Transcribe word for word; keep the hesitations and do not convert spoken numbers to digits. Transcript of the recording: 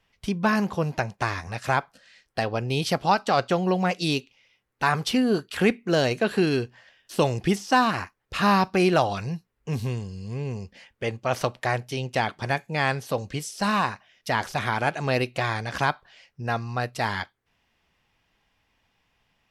ที่บ้านคนต่างๆนะครับแต่วันนี้เฉพาะเจาะจงลงมาอีกตามชื่อคลิปเลยก็คือส่งพิซซ่าพาไปหลอนอื้อหือเป็นประสบการณ์จริงจากพนักงานส่งพิซซ่าจากสหรัฐอเมริกานะครับนำมาจาก